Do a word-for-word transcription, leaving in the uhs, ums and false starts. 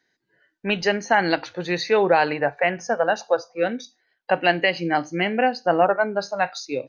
Mitjançant l'exposició oral i defensa de les qüestions que plantegin els membres de l'òrgan de selecció.